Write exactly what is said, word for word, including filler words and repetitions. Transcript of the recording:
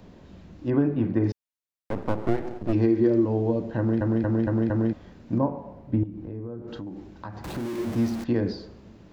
even if they appropriate behavior lower primary, primary, primary, primary, not be able to articulate these fears.